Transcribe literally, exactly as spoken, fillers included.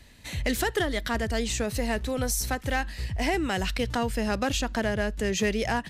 الفترة اللي قاعدة تعيش فيها تونس فترة هامة الحقيقة، وفيها برشا قرارات جريئة